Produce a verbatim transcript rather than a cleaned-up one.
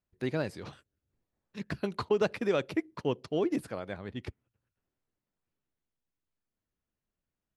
絶対行かないですよ。観光だけでは結構遠いですからね、アメリカ。